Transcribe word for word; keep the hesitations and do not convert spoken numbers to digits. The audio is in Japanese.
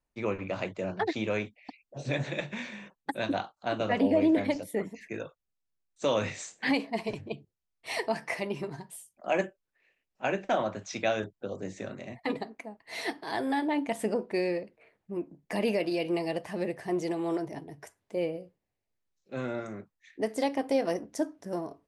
き氷が入ってるあの黄色い、なんか、あんなのがガリガリのや思い浮かんじゃったんつ。ですけど、そうです。はいはい。わかります。あれ、あれとはまた違うってことですよね。なんか、あんななんかすごくうんガリガリやりながら食べる感じのものではなくて、うん。どちらかといえば、ちょっと